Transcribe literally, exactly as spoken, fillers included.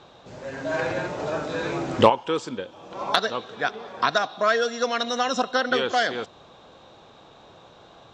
ഡോക്ടേഴ്സിന്റെ അത് അത് അപ്രായോഗികമാണെന്നതാണ് സർക്കാരിന്റെ അഭിപ്രായം.